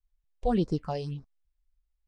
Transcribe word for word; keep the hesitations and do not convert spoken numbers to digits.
Politikai.